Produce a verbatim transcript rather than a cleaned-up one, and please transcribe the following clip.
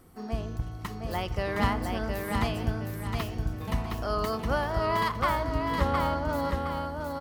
Like a rat, like a rattlesnake, over and over.